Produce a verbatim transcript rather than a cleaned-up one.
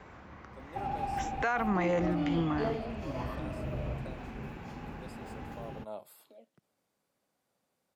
Стар, моя любимая.